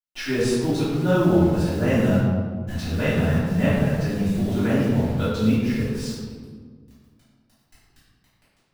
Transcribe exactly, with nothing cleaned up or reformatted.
Trier supports that no one was Helena, and Helena had never had any thought of anyone but Demetrius.